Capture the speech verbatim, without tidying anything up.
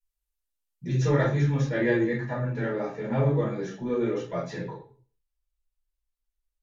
Dicho grafismo estaría directamente relacionado con el escudo de los Pacheco.